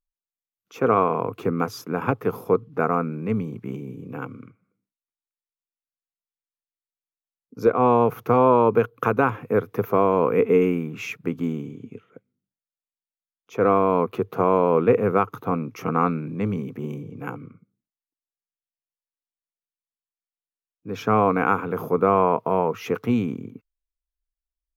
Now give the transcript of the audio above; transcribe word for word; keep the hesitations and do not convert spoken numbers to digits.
چرا که مصلحت خود در آن نمی بینم. ز آفتاب قدح ارتفاع عیش بگیر، چرا که طالع وقت آنچنان نمی بینم. نشان اهل خدا عاشقی،